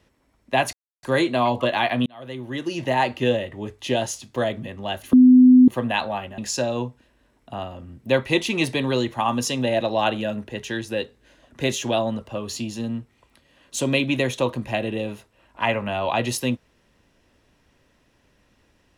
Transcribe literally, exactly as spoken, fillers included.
that's great and all, but I, I mean, are they really that good with just Bregman left from, from that lineup? So um, their pitching has been really promising. They had a lot of young pitchers that pitched well in the postseason. So maybe they're still competitive. I don't know. I just think